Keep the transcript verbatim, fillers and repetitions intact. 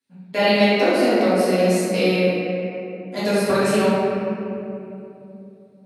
de alimentos, entonces, eh, entonces, por decir un